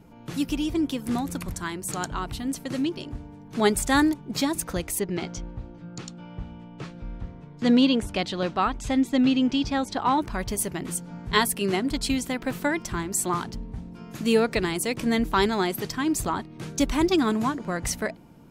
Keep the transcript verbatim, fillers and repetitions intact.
You could even give multiple time slot options for the meeting. Once done, just click Submit. The Meeting Scheduler bot sends the meeting details to all participants, asking them to choose their preferred time slot. The organizer can then finalize the time slot depending on what works for